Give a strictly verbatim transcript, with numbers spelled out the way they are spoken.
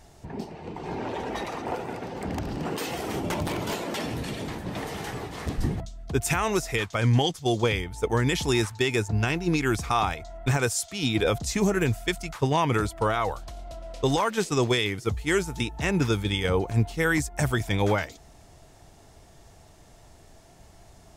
The town was hit by multiple waves that were initially as big as ninety meters high and had a speed of two hundred fifty kilometers per hour. The largest of the waves appears at the end of the video and carries everything away.